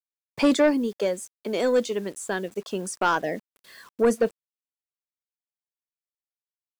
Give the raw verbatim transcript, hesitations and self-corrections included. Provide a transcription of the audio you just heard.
Pedro Henriquez, an illegitimate son of the king's father, was the